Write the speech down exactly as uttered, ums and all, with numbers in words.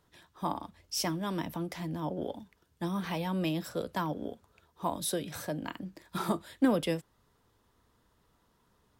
哦、想让买方看到我，然后还要媒合到我、哦、所以很难、哦、那我觉得